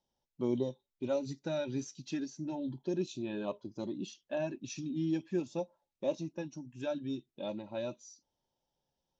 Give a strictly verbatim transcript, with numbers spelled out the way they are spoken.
Böyle birazcık daha risk içerisinde oldukları için yani yaptıkları iş, eğer işini iyi yapıyorsa gerçekten çok güzel bir yani hayat